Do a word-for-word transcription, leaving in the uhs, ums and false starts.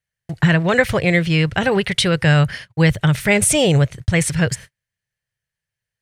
had a wonderful interview about a week or two ago with uh, Francine with Place of Hope.